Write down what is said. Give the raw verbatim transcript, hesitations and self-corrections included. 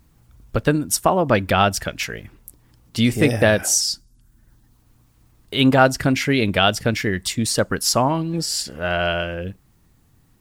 but then it's followed by God's Country. Do you think yeah. that's In God's Country and God's Country are two separate songs? Uh,